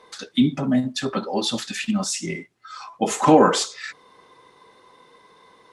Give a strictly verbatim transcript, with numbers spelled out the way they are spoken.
the implementer, but also of the financier. Of course,